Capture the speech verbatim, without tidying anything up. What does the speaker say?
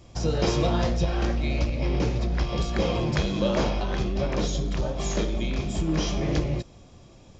Weitergeht, es kommt immer an, was du trotzdem nie zu spät.